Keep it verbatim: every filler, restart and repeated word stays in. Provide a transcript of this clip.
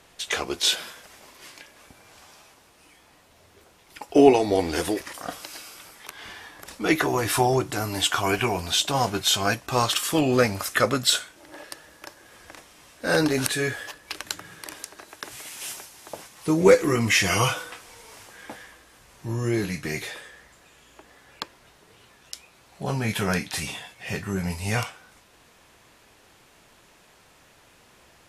cupboards all on one level. Make our way forward down this corridor on the starboard side past full length cupboards and into the wet room shower. Really big, one metre eighty headroom in here.